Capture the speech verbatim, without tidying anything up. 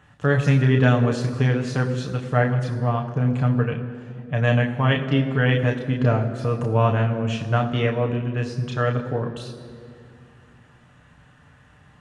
First thing to be done was to clear the surface of the fragments of rock that encumbered it, and then a quite deep grave had to be dug so that the wild animals should not be able to disinter the corpse.